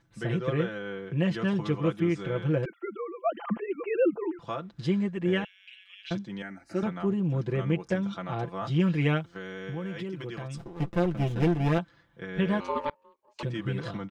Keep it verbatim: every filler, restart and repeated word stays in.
בגדול, National Geographic Traveler ᱡᱮᱜᱮᱫ ᱨᱮᱭᱟᱜ ᱥᱚᱨᱚᱜᱽᱯᱩᱨᱤ ᱢᱩᱫᱽᱨᱮ ᱢᱤᱫᱴᱟᱝ ᱟᱨ ᱡᱤᱭᱚᱱ ᱨᱮᱭᱟᱜ ᱢᱚᱬᱮ ᱜᱮᱞ ᱜᱚᱴᱟᱝ ᱤᱯᱤᱞ ᱜᱮ ᱧᱮᱞ ᱨᱮᱭᱟᱜ ᱯᱷᱮᱰᱟᱛ